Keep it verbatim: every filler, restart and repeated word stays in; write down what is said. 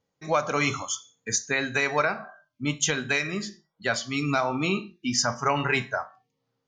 Cuatro hijos: Estelle Deborah, Mitchell Dennis, Yasmine Naomi y Saffron Rita.